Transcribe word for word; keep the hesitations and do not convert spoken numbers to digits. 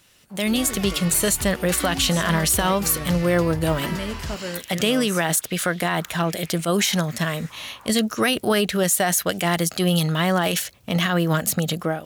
There needs to be consistent reflection on ourselves and where we're going. A daily rest before God, called a devotional time, is a great way to assess what God is doing in my life and how He wants me to grow.